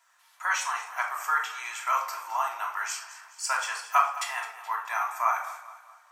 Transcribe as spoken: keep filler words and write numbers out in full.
Personally, I prefer to use relative line numbers such as up ten or down five.